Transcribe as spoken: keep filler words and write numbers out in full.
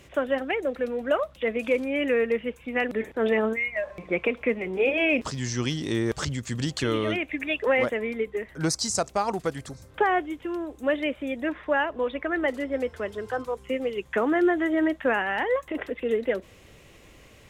Saint-Gervais, donc le Mont Blanc. J'avais gagné le, le festival de Saint-Gervais euh, il y a quelques années. Prix du jury et prix du public. Euh... Prix du jury et public, ouais, ouais, j'avais eu les deux. Le ski, ça te parle ou pas du tout? Pas du tout. Moi, j'ai essayé deux fois. Bon, j'ai quand même ma deuxième étoile. J'aime pas me vanter, mais j'ai quand même ma deuxième étoile. Parce que j'ai été en